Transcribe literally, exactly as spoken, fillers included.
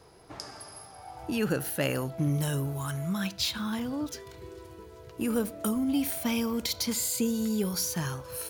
You have failed no one, my child. You have only failed to see yourself.